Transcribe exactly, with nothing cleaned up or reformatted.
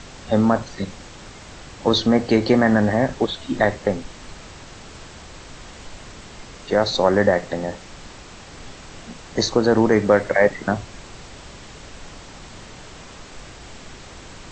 हिम्मत से। उसमें के के मेनन है, उसकी एक्टिंग क्या सॉलिड एक्टिंग है, इसको ज़रूर एक बार ट्राई देना।